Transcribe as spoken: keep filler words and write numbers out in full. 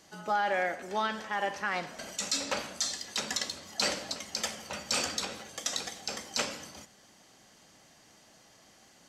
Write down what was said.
butter one at a time.